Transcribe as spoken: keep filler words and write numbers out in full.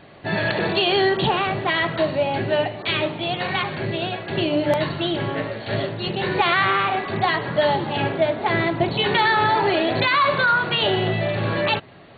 You can stop the river as it rushes to the sea. You can try to stop the hands of time, but you know it just won't be.